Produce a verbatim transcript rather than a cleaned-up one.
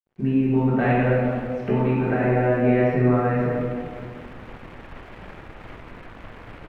भी वो बताएगा, स्टोरी बताएगा, ये ऐसे हुआ वैसे।